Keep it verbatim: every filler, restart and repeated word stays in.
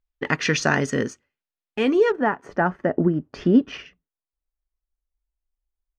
exercises, any of that stuff that we teach